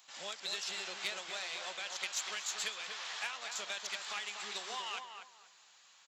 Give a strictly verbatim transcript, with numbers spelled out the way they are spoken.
Point position, it'll get away. Ovechkin sprints to it. Alex Ovechkin fighting through the wall.